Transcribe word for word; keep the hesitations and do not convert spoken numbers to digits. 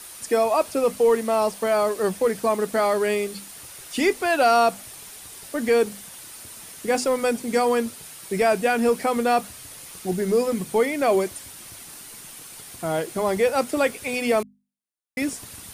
Let's go up to the forty miles per hour or forty kilometer per hour range. Keep it up. We're good. We got some momentum going. We got a downhill coming up. We'll be moving before you know it. All right, come on, get up to like eighty on these.